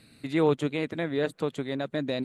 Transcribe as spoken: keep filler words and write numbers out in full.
चीजें हो चुके हैं, इतने व्यस्त हो चुके हैं ना अपने दैनिक